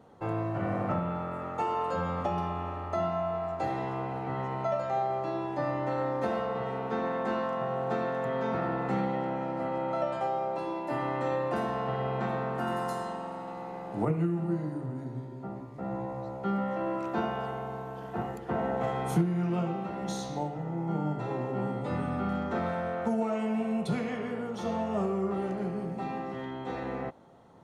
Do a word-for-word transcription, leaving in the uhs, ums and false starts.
When you're weary, feeling small, when tears are